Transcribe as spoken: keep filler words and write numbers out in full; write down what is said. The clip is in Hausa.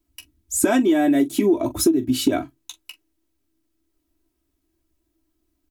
Saniya na kiwo a kusa da bishiya.